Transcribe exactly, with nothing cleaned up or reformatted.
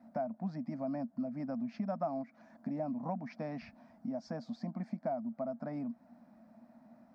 impactar positivamente na vida dos cidadãos, criando robustez e acesso simplificado para atrair